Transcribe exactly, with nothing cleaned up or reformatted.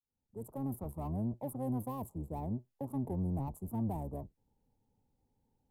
Dit kan een vervanging of renovatie zijn, of een combinatie van beide.